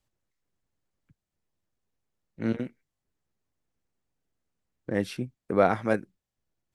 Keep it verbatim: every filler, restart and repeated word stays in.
مم. ماشي، يبقى احمد.